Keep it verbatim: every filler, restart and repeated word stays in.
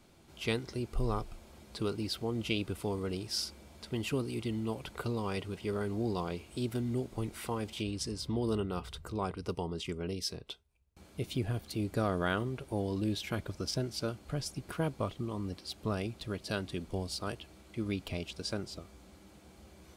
Gently pull up to at least one G before release to ensure that you do not collide with your own walleye. Even zero point five Gs is more than enough to collide with the bomb as you release it. If you have to go around or lose track of the sensor, press the crab button on the display to return to bore sight to recage the sensor.